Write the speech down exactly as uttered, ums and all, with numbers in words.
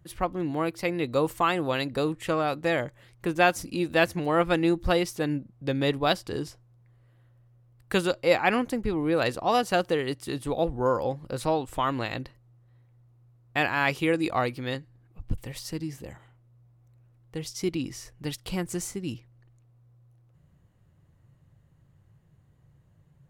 it's probably more exciting to go find one and go chill out there. Because that's, that's more of a new place than the Midwest is. Because I don't think people realize, all that's out there, it's it's all rural. It's all farmland. And I hear the argument, but there's cities there. There's cities. There's Kansas City.